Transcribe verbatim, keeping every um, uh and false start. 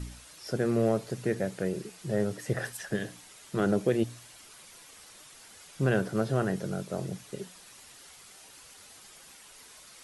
それも終わったっていうか、やっぱり大学生活まあ残りまでは楽しまないとなとは思って。